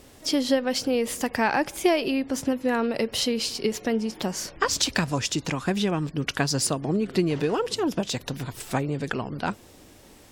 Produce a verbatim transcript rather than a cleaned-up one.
Że właśnie jest taka akcja i postanowiłam przyjść, spędzić czas. A z ciekawości trochę wzięłam wnuczka ze sobą. Nigdy nie byłam. Chciałam zobaczyć, jak to fajnie wygląda.